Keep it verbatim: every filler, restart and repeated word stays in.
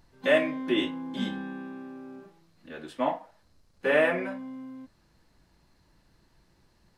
M P I. Et là doucement. P M